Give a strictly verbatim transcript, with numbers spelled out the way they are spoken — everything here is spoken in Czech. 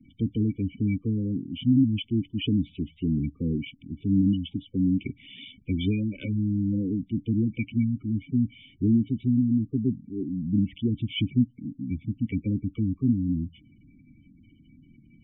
to tolik vlastně jako, že nemáš tu zkušenosti s tím, jako, že nemáš ty vzpomínky. Takže to, tohle tak nějak vlastně je něco, co nám jako blízký a co všichni vlastně ty kapely takhle jako máme.